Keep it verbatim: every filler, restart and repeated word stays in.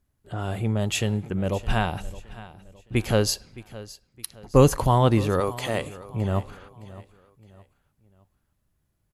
uh, he mentioned the middle path, because both qualities are okay, you know.